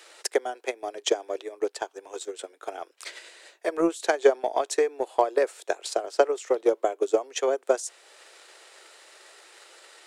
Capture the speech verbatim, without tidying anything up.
که من پیمان جمالی اون رو تقدیم حضورتون میکنم. امروز تجمعات مخالف در سراسر استرالیا برگزار می شود و